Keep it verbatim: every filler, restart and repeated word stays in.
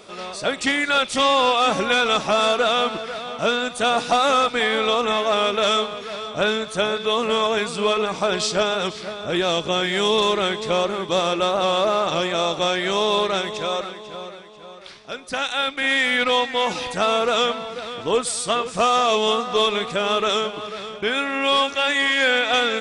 سكينة أهل الحرم أنت حامل العلم أنت ذو العز والحشم يا غيور كربلاء يا غيور كربلاء أنت أمير محترم ذو الصفا وذو الكرم بالرقي